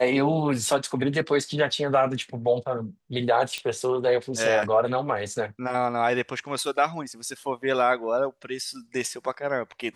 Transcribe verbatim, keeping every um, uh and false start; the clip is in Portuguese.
Aí eu só descobri depois que já tinha dado, tipo, bom pra milhares de pessoas, daí eu falei assim, "Ah, É. agora não mais, né? Não, não. Aí depois começou a dar ruim. Se você for ver lá agora, o preço desceu pra caramba. Porque